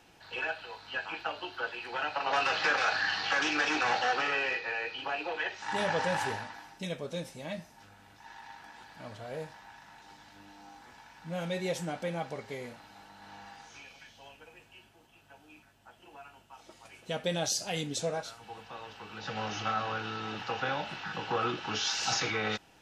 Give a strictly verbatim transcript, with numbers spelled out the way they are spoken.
I aquí està el dubte, si jugarà per la banda esquerra Xavi Merino o bé eh, Ibai Gómez. Tiene potencia, tiene potencia, ¿eh? Vamos a ver. Una media es una pena porque ya apenas hay emisoras. Un poco enfadados porque les hemos ganado el trofeo, lo cual pues hace que